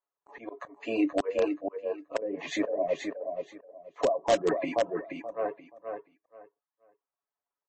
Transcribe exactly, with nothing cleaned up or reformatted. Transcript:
people compete with, with, with, with you see that, you see that, you see that, twelve hundred people, people, people, people.